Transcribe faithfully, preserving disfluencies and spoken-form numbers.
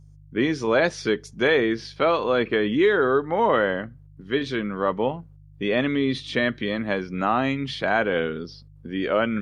These last six days felt like a year or more. Vision rubble. The enemy's champion has nine shadows. The